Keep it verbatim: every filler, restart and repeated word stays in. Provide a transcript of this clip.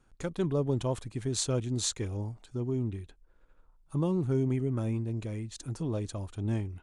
Captain Blood went off to give his surgeon's skill to the wounded, among whom he remained engaged until late afternoon.